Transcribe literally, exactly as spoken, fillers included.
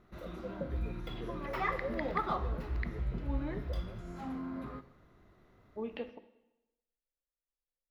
Uy, qué